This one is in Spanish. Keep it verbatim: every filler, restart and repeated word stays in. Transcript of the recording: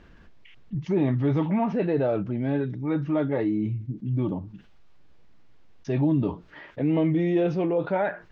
Sí, empezó como acelerado, el primer red flag ahí duro. Segundo, el man vivía solo acá